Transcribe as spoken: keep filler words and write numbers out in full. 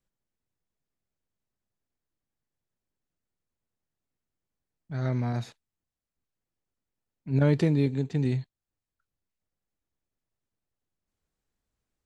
Ah, massa. Não entendi, entendi.